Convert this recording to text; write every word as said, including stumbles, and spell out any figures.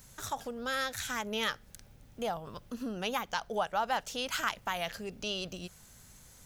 ขอบคุณมากค่ะเนี่ยเดี๋ยวไม่อยากจะอวดว่าแบบที่ถ่ายไปอะคือดีดี